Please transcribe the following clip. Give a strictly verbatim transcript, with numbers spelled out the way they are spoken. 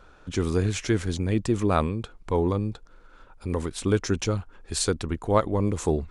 Much of the history of his native land, Poland, and of its literature is said to be quite wonderful.